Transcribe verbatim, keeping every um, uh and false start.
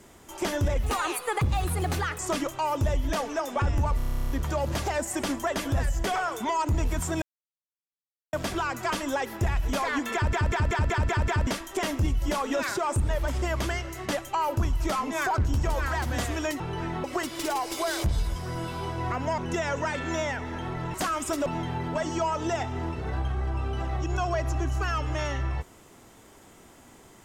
I'm still the ace in the block, so you all lay low. No, while you up the dope heads, if you ready, let's go. More niggas in the block got me like that, yo. You got, got, got, got, got, got, got it. Can't dig, yo. Your shots never hit me. They all weak, yo. I'm fucking your rappers, million weak, y'all. World. I'm up there right now. Times in the where y'all at. You know where to be found, man.